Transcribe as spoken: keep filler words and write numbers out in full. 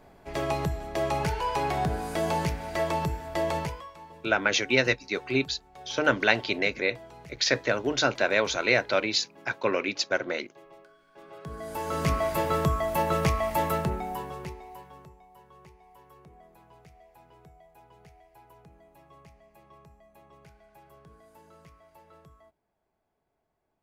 La majoria de videoclips són en blanc i negre, excepte alguns altaveus aleatoris acolorits vermell.